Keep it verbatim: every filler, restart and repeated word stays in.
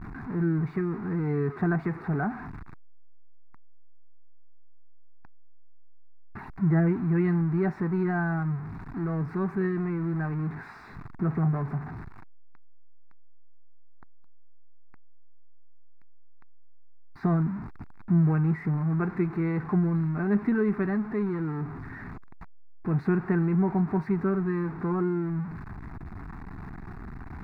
el eh, चला shift चला ya, y hoy en día serían los doce megabits los que más me gustan. Son buenísimos, aparte que es como un, un estilo diferente y el por suerte el mismo compositor de todo el